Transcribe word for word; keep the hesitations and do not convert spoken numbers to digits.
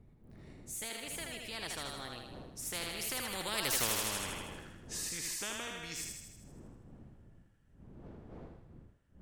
سرویس وی پی ان سازمانی، سرویس موبایل سازمانی، سیستم بیست